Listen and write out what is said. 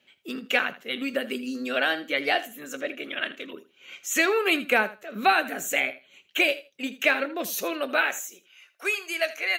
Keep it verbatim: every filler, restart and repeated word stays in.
incatta e lui dà degli ignoranti agli altri senza sapere che è ignorante lui. Se uno incatta, va da sé che i carbo sono bassi, quindi la creatura